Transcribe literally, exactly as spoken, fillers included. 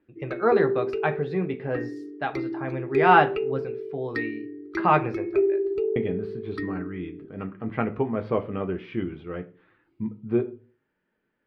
In the earlier books, I presume because that was a time when Riyadh wasn't fully cognizant of it. Again, this is just my read, and I'm I'm trying to put myself in other shoes, right? The